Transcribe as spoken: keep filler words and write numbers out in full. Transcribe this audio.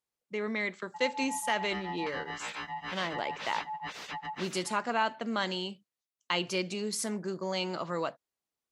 They were married for fifty-seven years. And I like that. We did talk about the money. I did do some Googling over what